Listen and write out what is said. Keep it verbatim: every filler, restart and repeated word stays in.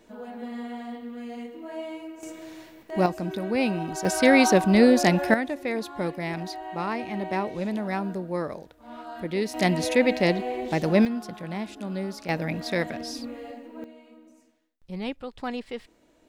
Women with Wings. Welcome to Wings, a series of news and current affairs programs by and about women around the world, produced and distributed by the Women's International News Gathering Service. In April twenty fifteen,